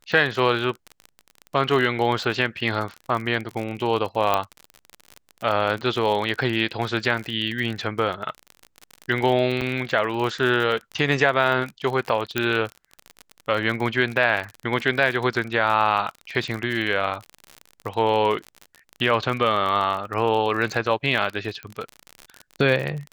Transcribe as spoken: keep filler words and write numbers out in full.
像你说的，就是帮助员工实现平衡方面的工作的话，呃，这种也可以同时降低运营成本啊。员工假如是天天加班，就会导致呃员工倦怠，员工倦怠就会增加缺勤率啊，然后医疗成本啊，然后人才招聘啊这些成本。对，